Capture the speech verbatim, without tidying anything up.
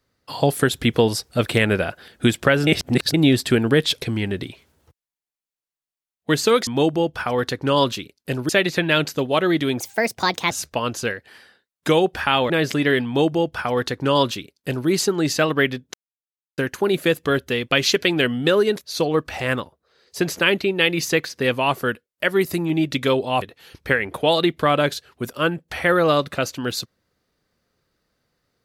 all First Peoples of Canada, whose presence continues to enrich community. We're so excited about mobile power technology and excited to announce the What Are We Doing's first podcast sponsor, Go Power, a recognized leader in mobile power technology, and recently celebrated their twenty-fifth birthday by shipping their millionth solar panel. Since nineteen ninety-six, they have offered everything you need to go off it, pairing quality products with unparalleled customer support.